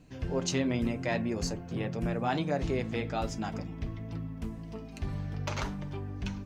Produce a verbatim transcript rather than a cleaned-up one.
और छः महीने कैद भी हो सकती है। तो मेहरबानी करके फेक कॉल्स ना करें।